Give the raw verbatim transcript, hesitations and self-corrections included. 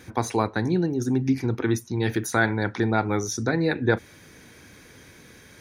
посла Танина незамедлительно провести неофициальное пленарное заседание для